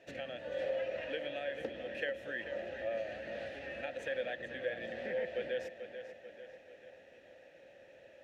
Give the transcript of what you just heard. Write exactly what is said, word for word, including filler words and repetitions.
Kind of living life, you know, carefree. Uh, not to say that I can do that anymore, but there's, but there's, but there's.